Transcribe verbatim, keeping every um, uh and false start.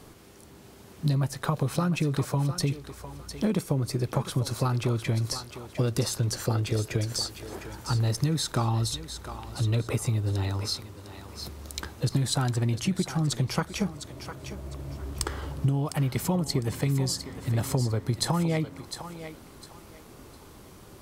No metacarpophalangeal deformity, no deformity of the proximal to phalangeal joints or the distal interphalangeal joints, and there's no scars and no pitting of the nails. There's no signs of any Dupuytren's contracture, nor any deformity of the fingers in the form of a boutonniere